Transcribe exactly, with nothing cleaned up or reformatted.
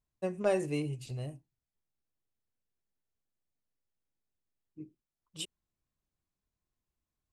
Sempre mais verde, né?